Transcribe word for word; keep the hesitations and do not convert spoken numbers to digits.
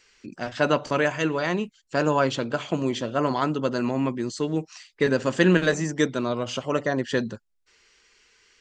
اخدها بطريقه حلوه يعني، فهل هو هيشجعهم ويشغلهم عنده بدل ما هم بينصبوا كده. ففيلم لذيذ جدا ارشحه لك يعني بشده.